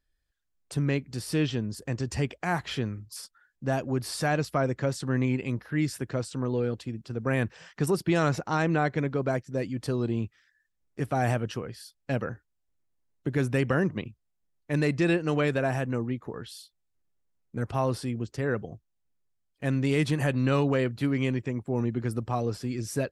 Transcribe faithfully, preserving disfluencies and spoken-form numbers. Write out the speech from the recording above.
to make decisions and to take actions that would satisfy the customer need, increase the customer loyalty to the brand. Because let's be honest, I'm not going to go back to that utility if I have a choice ever, because they burned me and they did it in a way that I had no recourse. Their policy was terrible. And the agent had no way of doing anything for me because the policy is set